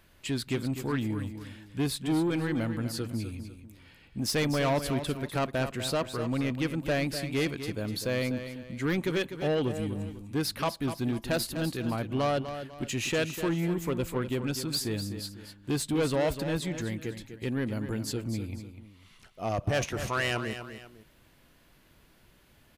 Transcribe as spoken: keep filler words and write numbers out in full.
which is given for you. This do in remembrance of me. In the same way also he took the cup after supper, and when he had given thanks, he gave it to them, saying, Drink of it, all of you. This cup is the New Testament in my blood, which is shed for you for the forgiveness of sins. This do as often as you drink it, in remembrance of me. Uh, Pastor Fram